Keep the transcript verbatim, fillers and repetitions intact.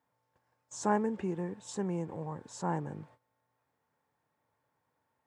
Simon Peter, Simeon or Simon.